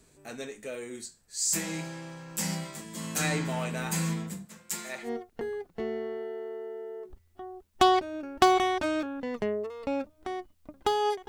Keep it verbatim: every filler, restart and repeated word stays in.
and then it goes C, A minor, F.